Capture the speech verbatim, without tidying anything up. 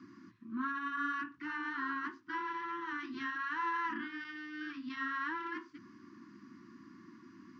Maka stayar ya